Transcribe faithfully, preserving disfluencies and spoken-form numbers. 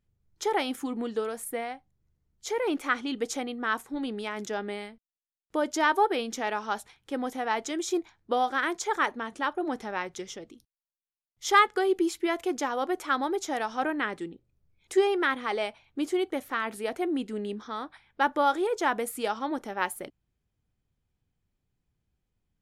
چرا این فرمول درسته؟ چرا این تحلیل به چنین مفهومی می انجامه؟ با جواب این چرا هاست که متوجه میشین واقعاً چقدر مطلب رو متوجه شدین. شاید گاهی پیش بیاد که جواب تمام چراها رو ندونید. توی این مرحله میتونید به فرضیات میدونیم ها و باقی جعبه سیاه ها متوسل.